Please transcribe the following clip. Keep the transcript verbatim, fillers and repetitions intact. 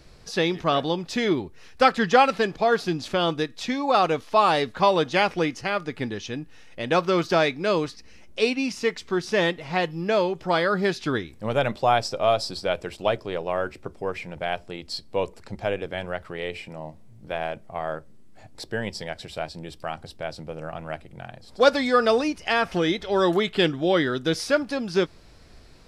Same problem, too. Doctor Jonathan Parsons found that two out of five college athletes have the condition, and of those diagnosed, eighty-six percent had no prior history. And what that implies to us is that there's likely a large proportion of athletes, both competitive and recreational, that are experiencing exercise-induced bronchospasm but are unrecognized. Whether you're an elite athlete or a weekend warrior, the symptoms of